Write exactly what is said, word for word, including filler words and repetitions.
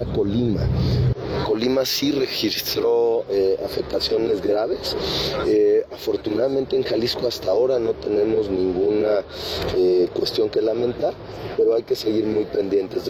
Colima. Colima sí registró eh, afectaciones graves. Eh, afortunadamente en Jalisco hasta ahora no tenemos ninguna eh, cuestión que lamentar, pero hay que seguir muy pendientes.